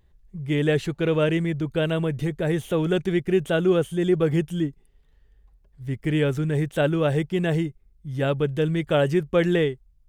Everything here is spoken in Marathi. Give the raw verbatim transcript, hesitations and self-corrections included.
गेल्या शुक्रवारी मी दुकानामध्ये काही सवलत विक्री चालू असलेली बघितली. विक्री अजूनही चालू आहे की नाही याबद्दल मी काळजीत पडलेय.